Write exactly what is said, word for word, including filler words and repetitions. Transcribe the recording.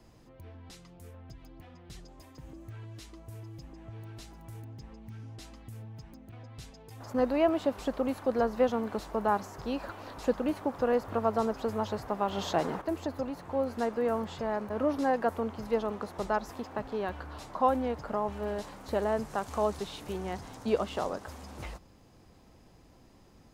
Znajdujemy się w przytulisku dla zwierząt gospodarskich, przytulisku, które jest prowadzone przez nasze stowarzyszenie. W tym przytulisku znajdują się różne gatunki zwierząt gospodarskich, takie jak konie, krowy, cielęta, kozy, świnie i osiołek.